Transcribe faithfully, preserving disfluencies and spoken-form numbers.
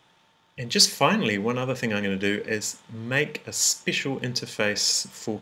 And just finally, one other thing I'm going to do is make a special interface for